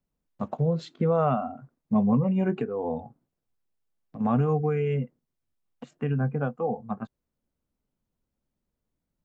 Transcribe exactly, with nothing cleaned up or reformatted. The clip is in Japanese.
まあ、公式は、まあ、ものによるけど、丸覚えしてるだけだと、まあ、